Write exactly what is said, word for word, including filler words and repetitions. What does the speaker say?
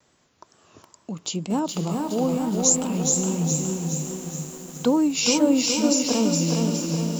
У тебя плохое настроение. То еще из настроения.